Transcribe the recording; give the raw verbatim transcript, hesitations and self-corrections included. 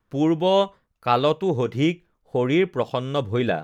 পূৰ্ব কালতোহধিক শৰীৰ প্ৰসন্ন ভৈলা